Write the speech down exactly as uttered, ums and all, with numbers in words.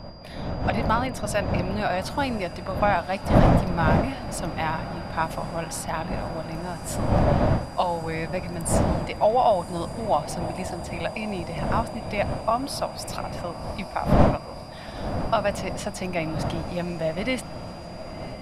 Og det er et meget interessant emne, og jeg tror egentlig, at det berører rigtig, rigtig mange, som er i et parforhold, særligt over længere tid. Og øh, hvad kan man sige, det overordnede ord, som vi ligesom taler ind i det her afsnit, det er omsorgstræthed i parforholdet. Og hvad til, så tænker I måske, jamen hvad vil det